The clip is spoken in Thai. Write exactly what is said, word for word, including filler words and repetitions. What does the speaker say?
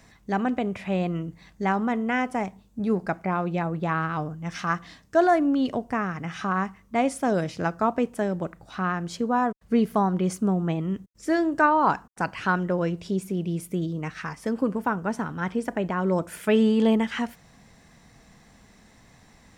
แล้วมันเป็นเทรนด์แล้วมันน่าจะอยู่กับเรายาวๆนะคะก็เลยมีโอกาสนะคะได้เสิร์ชแล้วก็ไปเจอบทความชื่อว่า Reform This Moment ซึ่งก็จัดทำโดย ที ซี ดี ซี นะคะซึ่งคุณผู้ฟังก็สามารถที่จะไปดาวน์โหลดฟรีเลยนะคะ